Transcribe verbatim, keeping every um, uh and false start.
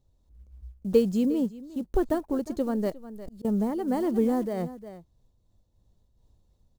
டே Jimmy, இப்பதான் குளிச்சிட்டு வந்த, என் மேல மேல விழாத.